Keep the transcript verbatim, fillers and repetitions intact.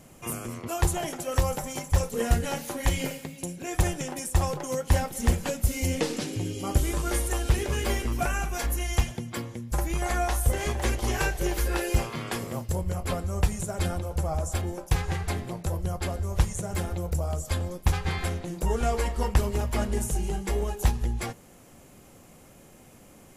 No change on our feet, but we are not free. Living in this outdoor captivity. My people still living in poverty. Fear of safety can't be free. We don't come here for no visa and no passport. We don't come here for no visa and no passport. The whole we come down here on the same boat.